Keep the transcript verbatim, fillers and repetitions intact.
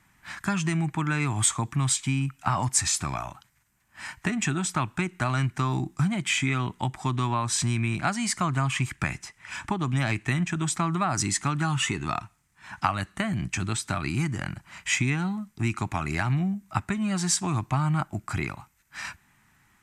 Každému podľa jeho schopností a odcestoval. Ten, čo dostal päť talentov, hneď šiel, obchodoval s nimi a získal ďalších päť. Podobne aj ten, čo dostal dva, získal ďalšie dva. Ale ten, čo dostal jeden, šiel, vykopal jamu a peniaze svojho pána ukryl.